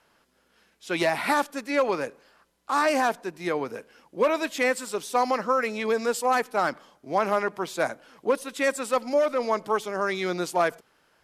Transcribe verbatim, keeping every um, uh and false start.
So you have to deal with it. I have to deal with it. What are the chances of someone hurting you in this lifetime? one hundred percent. What's the chances of more than one person hurting you in this lifetime?